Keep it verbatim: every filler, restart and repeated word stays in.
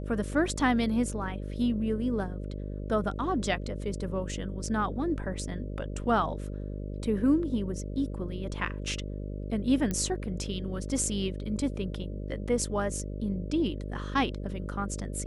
For the first time in his life, he really loved, though the object of his devotion was not one person, but twelve, to whom he was equally attached. And even Surcantine was deceived into thinking that this was indeed the height of inconstancy.